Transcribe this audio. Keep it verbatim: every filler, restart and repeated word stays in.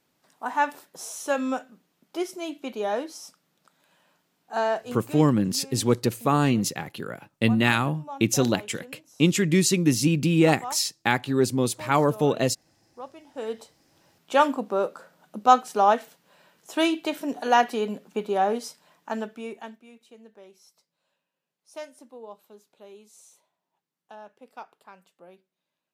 I have some Disney videos. Uh, Performance is what defines Acura, and now it's electric. Introducing the Z D X, Acura's most powerful S. Robin Hood, Jungle Book, A Bug's Life, three different Aladdin videos, and the Be- and Beauty and the Beast. Sensible offers, please. Uh, pick up Canterbury.